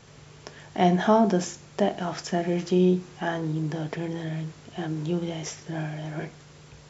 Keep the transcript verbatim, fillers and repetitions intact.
and how the state of strategy and in the general and U S